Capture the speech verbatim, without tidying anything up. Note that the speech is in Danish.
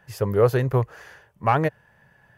som vi også er inde på, mange